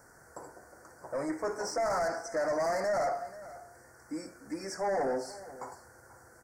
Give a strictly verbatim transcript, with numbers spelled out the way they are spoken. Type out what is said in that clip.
And when you put this on, it's got to line up. The, these holes